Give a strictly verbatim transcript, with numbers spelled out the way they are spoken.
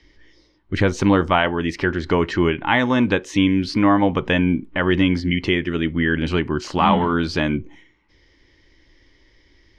which has a similar vibe where these characters go to an island that seems normal, but then everything's mutated really weird. And there's really weird flowers mm. and